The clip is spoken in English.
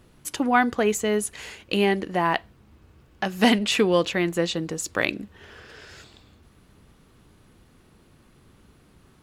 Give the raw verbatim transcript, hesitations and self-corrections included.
to warm places and that eventual transition to spring.